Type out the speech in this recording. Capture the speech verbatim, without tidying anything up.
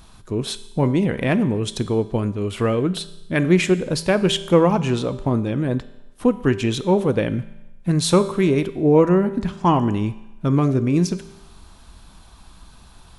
vehicles or mere animals to go upon those roads, and we should establish garages upon them and footbridges over them, and so create order and harmony among the means of